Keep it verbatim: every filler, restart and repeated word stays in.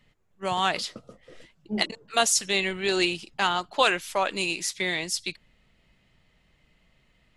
Right. And it must have been a really uh, quite a frightening experience because